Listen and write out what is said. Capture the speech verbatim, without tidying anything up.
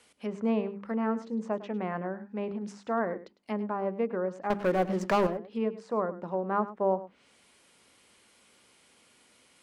His name, pronounced in such a manner, made him start, and by a vigorous effort of his gullet he absorbed the whole mouthful.